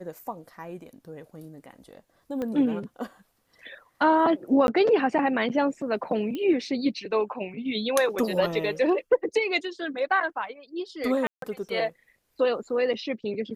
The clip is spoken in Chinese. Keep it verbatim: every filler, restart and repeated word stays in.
的放开一点对婚姻的感觉。那么你呢？嗯啊、呃，我跟你好像还蛮相似的，恐惧是一直都恐惧，因为我觉得这个就是这个就是没办法，因为一是看这些所有所谓的视频，就是